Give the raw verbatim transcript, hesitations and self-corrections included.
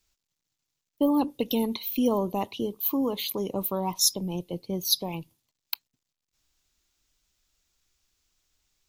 Philip began to feel that he had foolishly overestimated his strength.